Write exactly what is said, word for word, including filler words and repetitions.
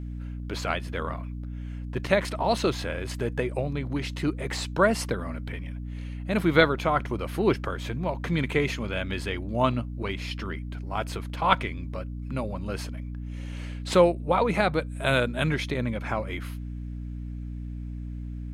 besides their own. The text also says that they only wish to express their own opinion. And if we've ever talked with a foolish person, well, communication with them is a one-way street. Lots of talking, but no one listening. So while we have an understanding of how a